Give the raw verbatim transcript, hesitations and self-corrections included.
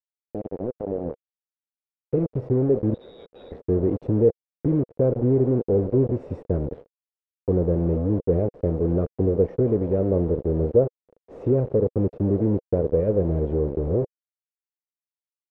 en kesiminde bir ve içinde bir miktar diğerinin olduğu bir sistemdir. Bu nedenle yin beyaz sembolün aklımızda şöyle bir canlandırdığımızda siyah tarafın içinde bir miktar beyaz enerji olduğunu,